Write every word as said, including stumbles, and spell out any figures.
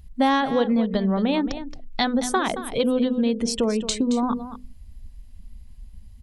That wouldn't have been romantic, and besides, it would have made the story too long.